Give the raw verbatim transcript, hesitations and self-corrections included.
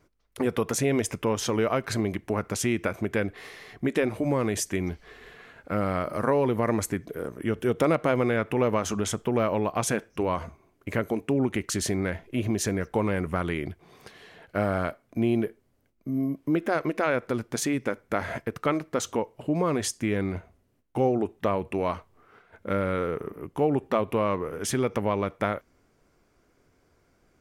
Ja tuota, siihen, mistä tuossa oli jo aikaisemminkin puhetta siitä, että miten, miten humanistin ää, rooli varmasti jo, jo tänä päivänä ja tulevaisuudessa tulee olla asettua ikään kuin tulkiksi sinne ihmisen ja koneen väliin, ää, niin mitä, mitä ajattelette siitä, että, että kannattaisiko humanistien kouluttautua, ää, kouluttautua sillä tavalla, että